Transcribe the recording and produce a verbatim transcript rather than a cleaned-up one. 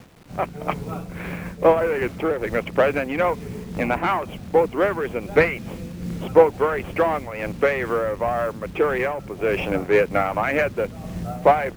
Well, I think it's terrific, Mister President. You know, in the House, both Rivers and Bates spoke very strongly in favor of our materiel position in Vietnam. I had the five